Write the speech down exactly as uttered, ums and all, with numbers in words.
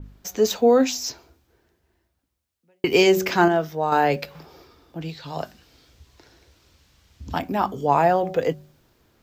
this horse. It is kind of like, what do you call it? Like not wild, but it